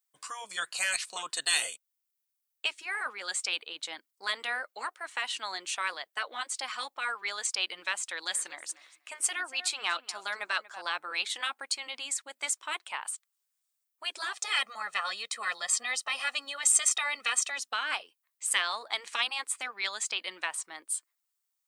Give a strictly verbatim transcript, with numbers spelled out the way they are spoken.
Improve your cash flow today. If you're a real estate agent, lender, or professional in Charlotte that wants to help our real estate investor listeners, consider reaching out to learn about collaboration opportunities with this podcast. We'd love to add more value to our listeners by having you assist our investors buy, sell, and finance their real estate investments.